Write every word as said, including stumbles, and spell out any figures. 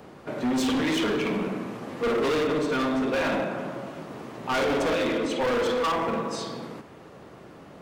Do some research on it. But it really comes down to that. I will tell you, as far as confidence,